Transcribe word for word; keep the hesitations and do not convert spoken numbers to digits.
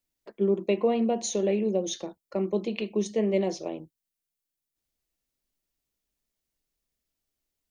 Lurpeko hainbat solairu dauzka, kanpotik ikusten denaz gain.